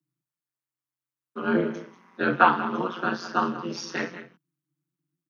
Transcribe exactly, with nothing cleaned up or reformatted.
Rue de Barneau, soixante-dix-sept